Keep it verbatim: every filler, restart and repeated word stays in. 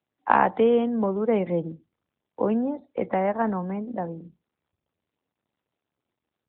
Ahateen modura igeri, oinez eta hegan omen dabil.